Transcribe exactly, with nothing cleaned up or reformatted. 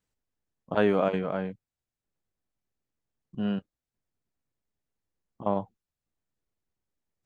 ايوه ايوه ايوه. امم. اه.